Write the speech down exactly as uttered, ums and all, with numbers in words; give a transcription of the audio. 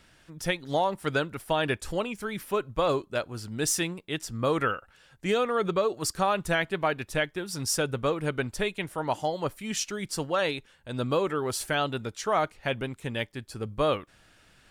take long for them to find a twenty-three foot boat that was missing its motor. The owner of the boat was contacted by detectives and said the boat had been taken from a home a few streets away and the motor was found in the truck had been connected to the boat.